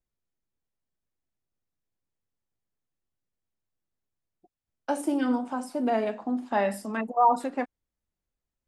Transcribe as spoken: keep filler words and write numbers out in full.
Assim, eu não faço ideia, confesso, mas eu acho que é